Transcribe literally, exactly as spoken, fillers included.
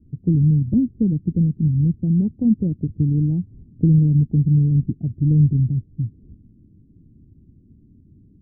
Kolomei banso bapetana kina mesa moko mpo ya kosolola kolongola mokonzi molangi Abdoulaye Ndombasi.